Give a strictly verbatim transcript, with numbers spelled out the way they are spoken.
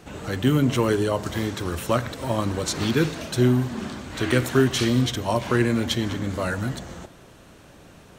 I do enjoy the opportunity to reflect on what's needed to, to get through change, to operate in a changing environment.